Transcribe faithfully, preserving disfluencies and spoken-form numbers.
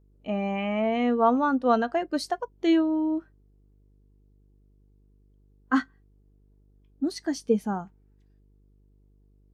えー、ワンワンとは仲良くしたかったよ。あ、もしかしてさ、